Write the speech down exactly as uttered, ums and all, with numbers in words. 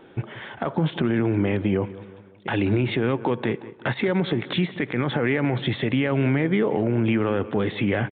a construir un medio. Al inicio de Ocote, hacíamos el chiste que no sabríamos si sería un medio o un libro de poesía.